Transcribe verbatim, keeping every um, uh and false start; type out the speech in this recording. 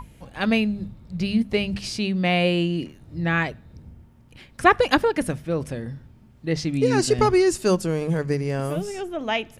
I mean, do you think she may not? Because I think I feel like it's a filter that she be yeah, using. Yeah, she probably is filtering her videos. So it was the lights